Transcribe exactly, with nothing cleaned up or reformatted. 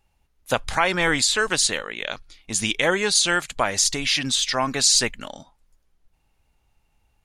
The primary service area is the area served by a station's strongest signal.